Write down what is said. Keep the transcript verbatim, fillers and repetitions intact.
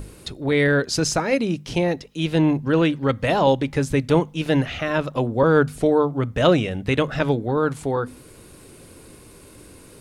where society can't even really rebel because they don't even have a word for rebellion. They don't have a word for